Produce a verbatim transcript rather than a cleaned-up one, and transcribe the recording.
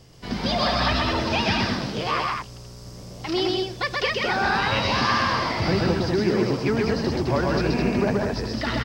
I mean, let's get it! Honeycomb cereal is an irresistible part of instant breakfast.